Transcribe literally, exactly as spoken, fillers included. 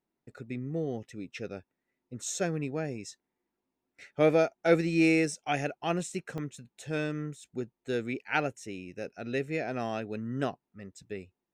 There could be more to each other in so many ways. However, over the years, I had honestly come to terms with the reality that Olivia and I were not meant to be.